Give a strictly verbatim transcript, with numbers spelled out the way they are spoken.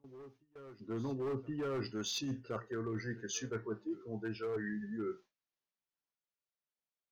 De nombreux pillages de sites archéologiques subaquatiques ont déjà eu lieu.